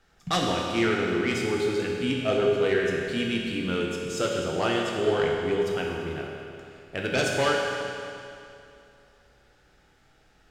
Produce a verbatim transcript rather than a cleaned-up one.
Unlock gear and resources and beat other players in PvP modes such as Alliance War and Real-Time Arena. And the best part?